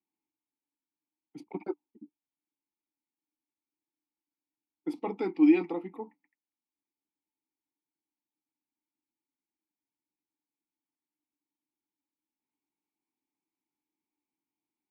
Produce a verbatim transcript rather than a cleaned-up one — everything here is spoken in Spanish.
¿Es parte es parte de tu día el tráfico?